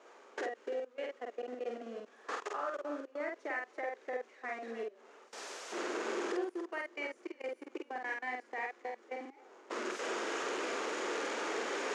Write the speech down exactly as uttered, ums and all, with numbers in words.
करते हुए थकेंगे नहीं और उंगलियां चाट चाट कर खाएंगे। तो सुपर टेस्टी रेसिपी बनाना स्टार्ट करते हैं।